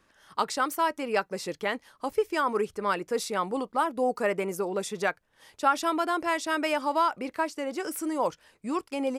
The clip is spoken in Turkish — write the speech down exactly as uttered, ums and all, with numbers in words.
Akşam saatleri yaklaşırken hafif yağmur ihtimali taşıyan bulutlar Doğu Karadeniz'e ulaşacak. Çarşambadan Perşembe'ye hava birkaç derece ısınıyor. Yurt genelinde